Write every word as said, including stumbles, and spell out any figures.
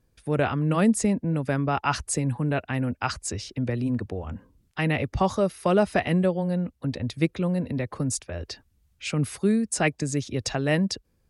wurde am neunzehnten November achtzehnhunderteinundachtzig in Berlin geboren. Einer Epoche voller Veränderungen und Entwicklungen in der Kunstwelt. Schon früh zeigte sich ihr Talent